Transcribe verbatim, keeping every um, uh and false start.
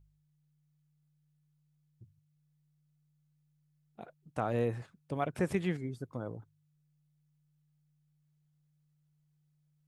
Ah, tá, é. Tomara que você se divirta com ela.